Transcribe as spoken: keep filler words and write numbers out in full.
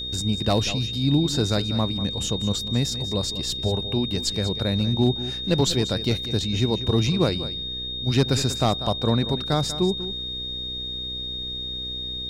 Vznik dalších dílů se zajímavými osobnostmi z oblasti sportu, dětského tréninku nebo světa těch, kteří život prožívají. Můžete se stát patrony podcastu